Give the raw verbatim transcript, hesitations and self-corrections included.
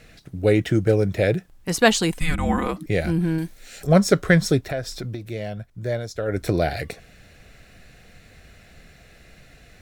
way too Bill and Ted. Especially Theodora. Yeah. Mm-hmm. Once the princely test began, then it started to lag.